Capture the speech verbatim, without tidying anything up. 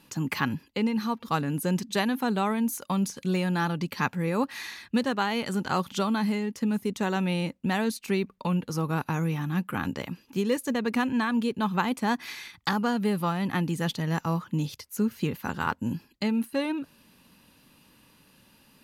kann. In den Hauptrollen sind Jennifer Lawrence und Leonardo DiCaprio. Mit dabei sind auch Jonah Hill, Timothée Chalamet, Meryl Streep und sogar Ariana Grande. Die Liste der bekannten Namen geht noch weiter, aber wir wollen an dieser Stelle auch nicht zu viel verraten. Im Film